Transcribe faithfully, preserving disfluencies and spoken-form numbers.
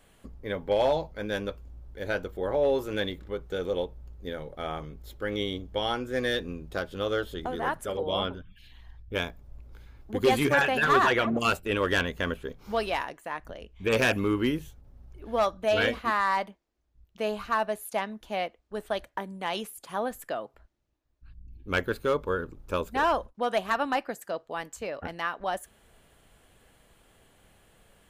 you know, ball, and then the it had the four holes, and then you could put the little, you know, um, springy bonds in it and attach another, so you can oh, do like double cool. bond. Yeah. Because well, you had that have. was like a must in organic chemistry. Well, yeah, exactly. They had movies. Well, they right? had they have a STEM kit with like a nice telescope. Microscope or telescope? No. Well, they have a microscope one too, and that was